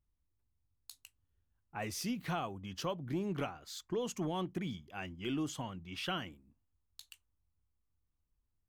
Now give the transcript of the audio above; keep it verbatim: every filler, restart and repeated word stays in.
I see cow dey chop green grass close to one tree and yellow sun dey shine.